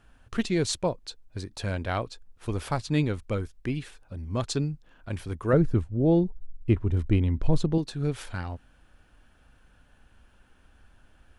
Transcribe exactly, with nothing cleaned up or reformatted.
Prettier spot, as it turned out, for the fattening of both beef and mutton, and for the growth of wool, it would have been impossible to have found.